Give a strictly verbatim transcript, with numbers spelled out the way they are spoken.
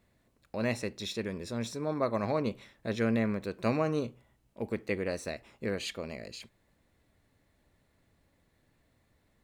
をね設置してるんで、その質問箱の方にラジオネームとともに送ってください。よろしくお願いします。